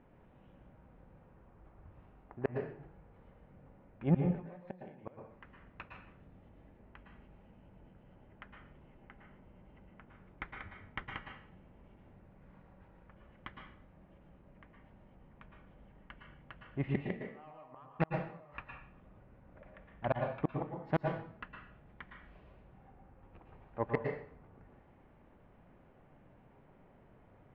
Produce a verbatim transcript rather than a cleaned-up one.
Then in if you take okay.